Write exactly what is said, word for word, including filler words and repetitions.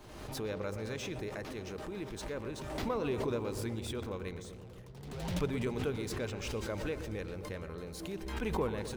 своеобразной защитой от тех же пыли, песка, брызг. Мало ли, куда вас занесет во время съемки. Подведем итоги и скажем, что комплект Merlin Cameralins Kit — прикольный аксессуар.